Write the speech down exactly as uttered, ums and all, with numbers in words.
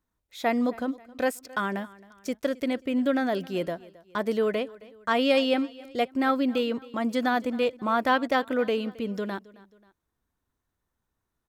Shanmugham trust ആണ് ചിത്രത്തിന് പിന്തുണ നൽകിയത്, അതിലൂടെ ഐഐഎം ലക്നൌവിന്റെയും മഞ്ജുനാഥിന്റെ മാതാപിതാക്കളുടെയും പിന്തുണ